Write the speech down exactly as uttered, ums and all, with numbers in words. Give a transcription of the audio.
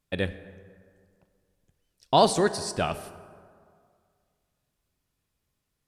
I did. All sorts of stuff.